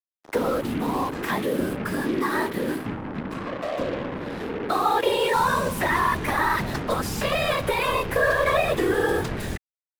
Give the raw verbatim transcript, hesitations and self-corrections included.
鳥も軽くなる。オリオン坂教えてくれる。